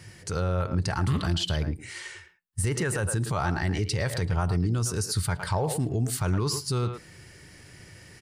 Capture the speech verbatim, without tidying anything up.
äh, mit der Antwort einsteigen. Seht ihr es als sinnvoll an, einen E T F, der gerade im Minus ist, zu verkaufen, um Verluste